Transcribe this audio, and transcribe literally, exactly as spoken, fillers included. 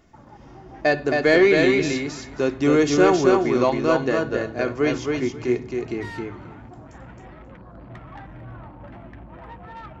At the At very, the very least, the duration, the duration will be longer, will be longer than, than the average cricket game. game.